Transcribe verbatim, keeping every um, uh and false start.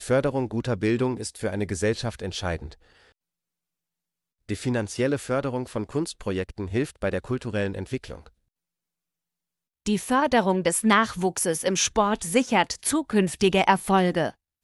Förderung guter Bildung ist für eine Gesellschaft entscheidend. Die finanzielle Förderung von Kunstprojekten hilft bei der kulturellen Entwicklung. Die Förderung des Nachwuchses im Sport sichert zukünftige Erfolge.